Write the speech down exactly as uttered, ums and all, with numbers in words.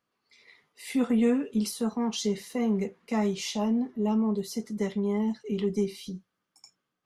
Furieux, il se rend chez Feng Kai-shan, l'amant de cette dernière, et le défie.